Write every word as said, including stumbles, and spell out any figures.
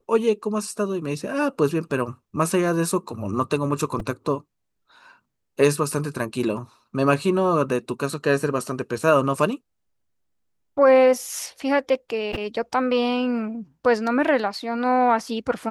oye, ¿cómo has estado? Y me dice, ah, pues bien, pero más allá de eso, como no tengo mucho contacto, es bastante tranquilo. Me imagino de tu caso que debe ser bastante pesado, ¿no, Fanny? Pues fíjate que yo también, pues no me relaciono así